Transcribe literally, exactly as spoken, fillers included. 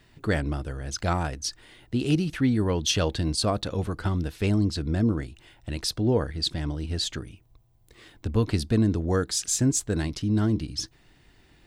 grandmother as guides, the eighty-three-year-old Shelton sought to overcome the failings of memory and explore his family history. The book has been in the works since the nineteen nineties.